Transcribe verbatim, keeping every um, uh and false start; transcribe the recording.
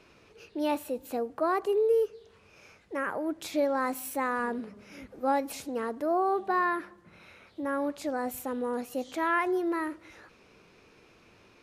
mjeseca u godini. Naučila sam godišnja doba, naučila sam o osjećanjima.